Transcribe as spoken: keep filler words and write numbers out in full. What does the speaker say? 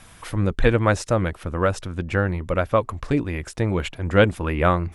from the pit of my stomach for the rest of the journey, but I felt completely extinguished and dreadfully young.